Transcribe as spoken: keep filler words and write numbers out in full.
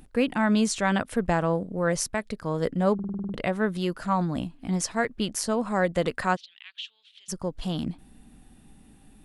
Great armies drawn up for battle were a spectacle that no one could ever view calmly, and his heart beat so hard that it caused him actual physical pain.